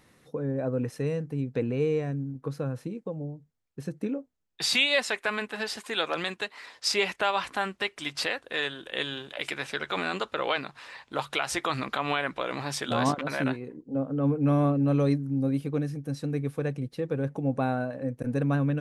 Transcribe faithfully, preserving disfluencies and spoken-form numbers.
eh, adolescentes y pelean, cosas así, como ese estilo. Sí, exactamente es de ese estilo. Realmente sí está bastante cliché el, el, el que te estoy recomendando, pero bueno, los clásicos nunca mueren, podremos decirlo de No, esa no, manera. sí, no, no, no, no lo no dije con esa intención de que fuera cliché, pero es como para entender más o menos